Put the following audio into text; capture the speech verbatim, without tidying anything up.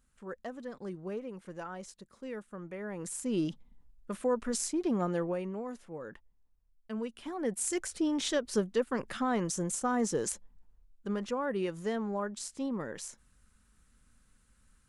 were evidently waiting for the ice to clear from Bering Sea before proceeding on their way northward, and we counted sixteen ships of different kinds and sizes, the majority of them large steamers.